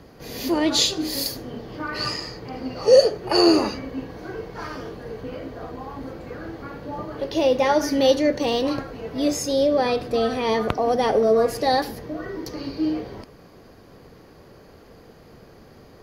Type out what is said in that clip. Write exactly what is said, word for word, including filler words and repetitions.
Fudge. Okay, that was major pain. You see, like, they have all that little stuff.